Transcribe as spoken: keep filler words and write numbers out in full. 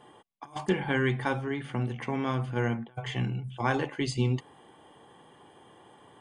After her recovery from the trauma of her abduction, Violet resumed